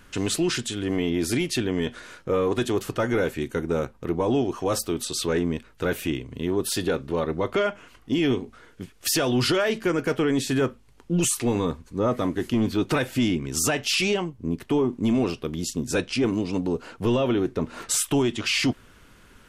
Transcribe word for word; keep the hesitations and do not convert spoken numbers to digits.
слушателями и зрителями вот эти вот фотографии, когда рыболовы хвастаются своими трофеями. И вот сидят два рыбака, и вся лужайка, на которой они сидят, устлана, да, там, какими-то трофеями. Зачем? Никто не может объяснить. Зачем нужно было вылавливать там сто этих щук.